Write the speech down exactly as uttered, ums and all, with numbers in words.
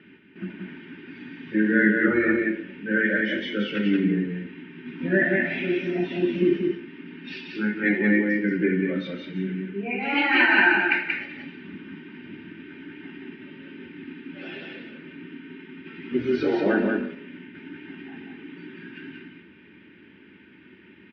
You're very brilliant, very extra special human. You're extra special human. And I can't wait to be the process of you. Yeah! This is so hard.